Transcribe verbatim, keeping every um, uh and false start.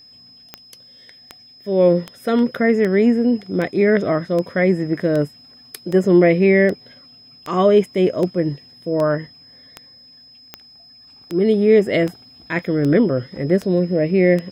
For some crazy reason, my ears are so crazy because this one right here always stay open for many years as I can remember. And this one right here